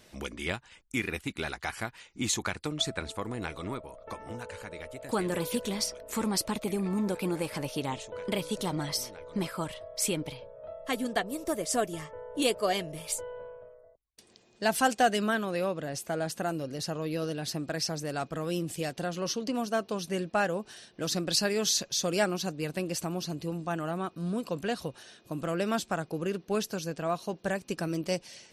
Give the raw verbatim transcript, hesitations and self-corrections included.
Buen día, y recicla la caja y su cartón se transforma en algo nuevo, como una caja de galletas. Cuando reciclas, formas parte de un mundo que no deja de girar. Recicla más, mejor, siempre. Ayuntamiento de Soria y Ecoembes. La falta de mano de obra está lastrando el desarrollo de las empresas de la provincia. Tras los últimos datos del paro, los empresarios sorianos advierten que estamos ante un panorama muy complejo, con problemas para cubrir puestos de trabajo prácticamente